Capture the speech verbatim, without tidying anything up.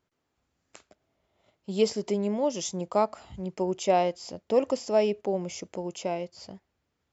если ты не можешь никак не получается только своей помощью получается